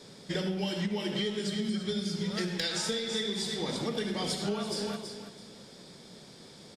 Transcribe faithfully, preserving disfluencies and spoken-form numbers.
Number one, you want to get in this music business, and that same thing with sports. One thing about sports,